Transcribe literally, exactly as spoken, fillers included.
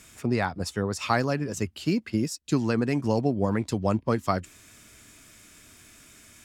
from the atmosphere was highlighted as a key piece to limiting global warming to one point five